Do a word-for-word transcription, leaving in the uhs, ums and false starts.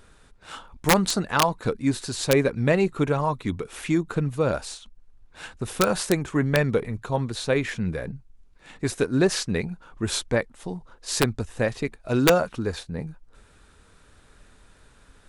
Bronson Alcott used to say that many could argue, but few converse. The first thing to remember in conversation, then, is that listening, respectful, sympathetic, alert listening,